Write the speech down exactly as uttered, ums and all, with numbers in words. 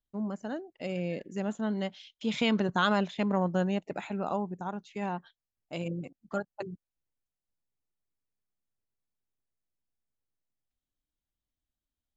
يوم مثلا آه، زي مثلا في خيم بتتعمل، خيم رمضانية بتبقى حلوة قوي، بيتعرض فيها آه، فقرات حلوة.